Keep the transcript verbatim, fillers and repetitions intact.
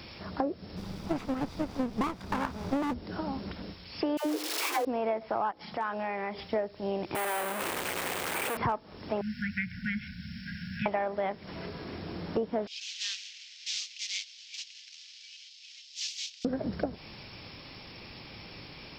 I wish my sister's back up, my dog. She has made us a lot stronger in our stroking, and she's helped things like our twist and our lift, because she's so good at it.